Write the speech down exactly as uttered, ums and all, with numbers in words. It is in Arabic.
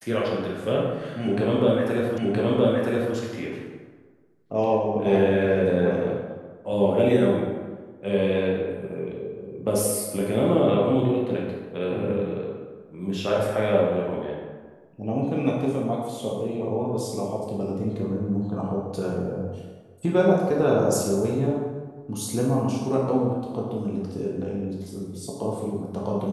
كتير عشان تلفها، امم. وكمان بقى محتاجه فلوس وكمان بقى محتاجه فلوس كتير. اه اه فهمت اه. اه آه، غاليه قوي. آه بس لكن انا هم دول الثلاثه، مم. آه مش عايز حاجه غيرهم يعني. انا ممكن اتفق معاك في السعوديه، اه بس لو احط بلدين كمان ممكن احط آه، في بلد كده اسيويه مسلمه مشهوره قوي بالتقدم الاجت- ال- ال- الثقافي والتقدم